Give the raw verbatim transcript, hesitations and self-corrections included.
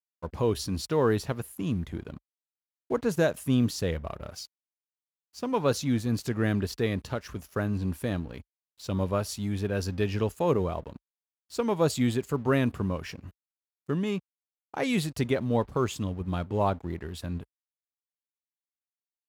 Our posts and stories have a theme to them. What does that theme say about us? Some of us use Instagram to stay in touch with friends and family. Some of us use it as a digital photo album. Some of us use it for brand promotion. For me, I use it to get more personal with my blog readers and